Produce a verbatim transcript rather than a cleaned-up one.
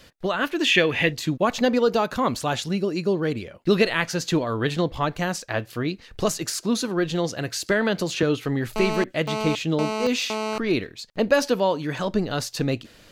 Well, after the show, head to watchnebula.com slash Legal Eagle Radio. You'll get access to our original podcast ad-free, plus exclusive originals and experimental shows from your favorite educational-ish creators. And best of all, you're helping us to make